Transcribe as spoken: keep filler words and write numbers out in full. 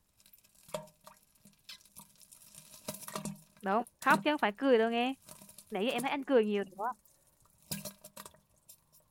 Đúng, khóc chứ không phải cười đâu nghe. Nãy giờ em thấy anh cười nhiều rồi đó.